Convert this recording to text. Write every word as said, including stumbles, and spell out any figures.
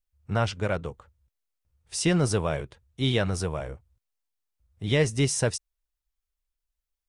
Наш городок. Все называют, и я называю. Я здесь совсем